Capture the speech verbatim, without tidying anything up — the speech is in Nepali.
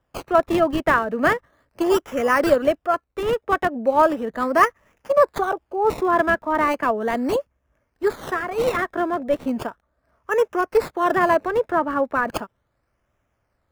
प्रतियोगिताहरूमा केही खेलाडीहरूले प्रत्येक पटक बल हिर्काउँदा किन चर्को स्वरमा कराएका होलान् नि? यो सारै आक्रामक देखिन्छ अनि प्रतिस्पर्धालाई पनि प्रभाव पार्छ।